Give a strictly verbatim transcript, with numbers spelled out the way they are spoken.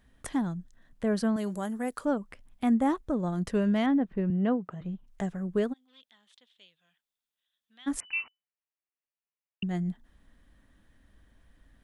town there was only one red cloak, and that belonged to a man of whom nobody ever willingly asked a favor. Master Men.